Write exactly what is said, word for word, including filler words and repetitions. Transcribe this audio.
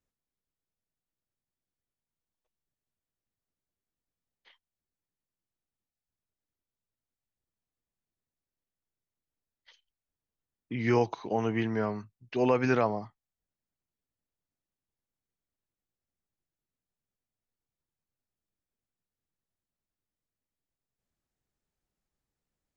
Yok, onu bilmiyorum. Olabilir ama.